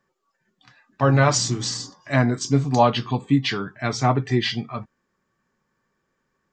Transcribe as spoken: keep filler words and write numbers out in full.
Parnassus and its mythological feature as habitation of